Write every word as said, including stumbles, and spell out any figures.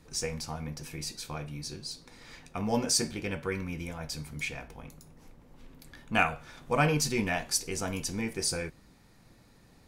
at the same time into three sixty-five users, and one that's simply going to bring me the item from SharePoint. Now, what I need to do next is I need to move this over